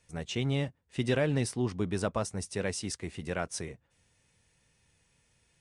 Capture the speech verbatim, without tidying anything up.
Значение Федеральной службы безопасности Российской Федерации.